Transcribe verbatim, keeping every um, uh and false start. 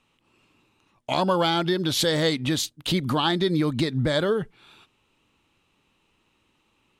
arm around him to say, hey, just keep grinding, you'll get better?